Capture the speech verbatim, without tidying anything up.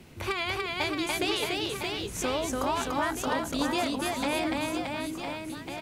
Pan and be safe. So go, go, go, obedient and